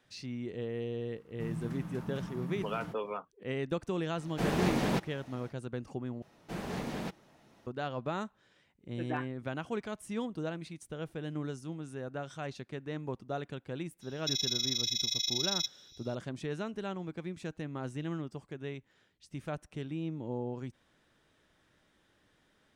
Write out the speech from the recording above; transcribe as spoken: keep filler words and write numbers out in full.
שהיא זווית יותר חיובית. ברעה טובה. דוקטור לירז מרגלית, חוקרת מהמרכז הבינתחומי. תודה רבה. תודה. ואנחנו לקראת סיום, תודה למי שהצטרף אלינו לזום הזה, הדר חי, שקד דמבו, תודה לכלכליסט ולרדיו תל אביב על שיתוף הפעולה, תודה לכם שהאזנתם לנו, מקווים שאתם מאזינים לנו תוך כדי שטיפת כלים או